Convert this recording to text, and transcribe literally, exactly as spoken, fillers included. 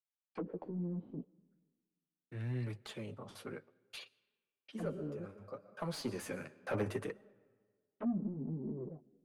ちょっと購入しい。うん、めっちゃいいな、それ。ピザってなんか楽しいですよね、食べてて。うんうんうんうん。